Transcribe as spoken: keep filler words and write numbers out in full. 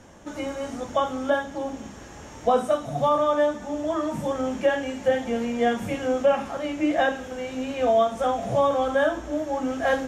رزقا لكم وسخر لكم الفلك لتجري في البحر بأمره وسخر لكم الأنهار